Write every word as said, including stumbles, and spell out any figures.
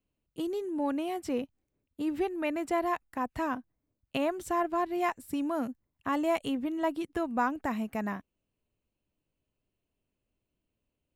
ᱤᱧᱤᱧ ᱢᱚᱱᱮᱭᱟ ᱡᱮ ᱤᱵᱷᱮᱱᱴ ᱢᱮᱹᱱᱮᱡᱟᱨᱟᱜ ᱠᱟᱛᱷᱟ ᱮᱢ ᱥᱟᱨᱵᱷᱟᱨ ᱨᱮᱭᱟᱜ ᱥᱤᱢᱟᱹ ᱟᱞᱮᱭᱟᱜ ᱤᱵᱷᱮᱱᱴ ᱞᱟᱹᱜᱤᱫ ᱫᱚ ᱵᱟᱝ ᱛᱟᱦᱮᱸ ᱠᱟᱱᱟ ᱾